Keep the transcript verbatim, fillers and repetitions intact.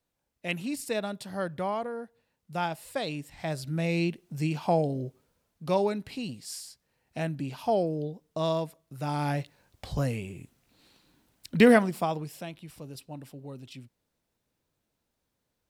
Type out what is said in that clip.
And he said unto her, Daughter, thy faith has made thee whole. Go in peace and be whole of thy plague. Dear Heavenly Father, we thank you for this wonderful word that you've